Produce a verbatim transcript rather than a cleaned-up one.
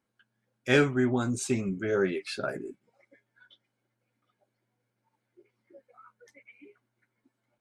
Everyone seemed very excited.